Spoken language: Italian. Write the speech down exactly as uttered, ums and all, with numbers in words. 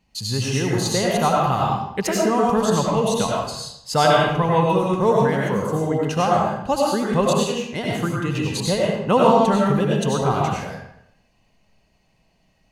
This year with Stamps dot com. It's like your own personal post office. Sign up for promo code PROGRAM for a four-week trial, plus free postage and free digital scale. No long-term commitments or contract.